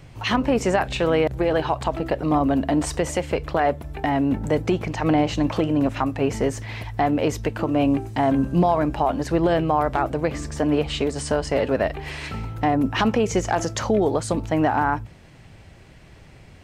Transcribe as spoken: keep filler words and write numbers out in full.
Handpiece is actually a really hot topic at the moment, and specifically um, the decontamination and cleaning of handpieces um, is becoming um, more important as we learn more about the risks and the issues associated with it. Um, handpieces as a tool are something that are